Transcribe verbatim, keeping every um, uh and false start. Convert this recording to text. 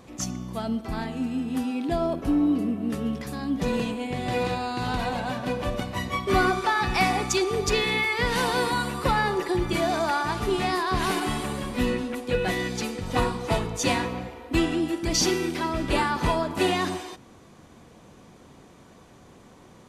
一款歹路唔通行，满腹的真情款藏着阿兄，你着目睭看好正，你着心头抓好定。